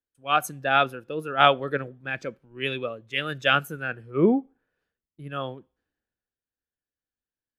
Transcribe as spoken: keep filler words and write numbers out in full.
Watson, Dobbs, or if those are out, we're going to match up really well. Jalen Johnson on who? You know,